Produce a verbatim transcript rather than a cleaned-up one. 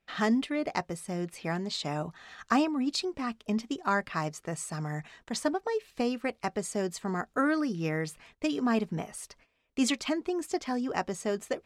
hundred episodes here on the show, I am reaching back into the archives this summer for some of my favorite episodes from our early years that you might have missed. These are ten Things to Tell You episodes that